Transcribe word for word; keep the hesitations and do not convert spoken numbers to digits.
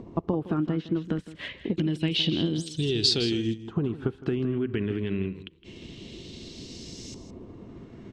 whole foundation of this organisation is? Yeah, so twenty fifteen, we'd been living in